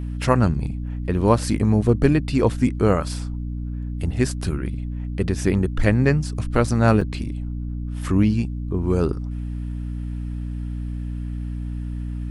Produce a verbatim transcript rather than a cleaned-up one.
astronomy, it was the immovability of the Earth. In history, it is the independence of personality, free will.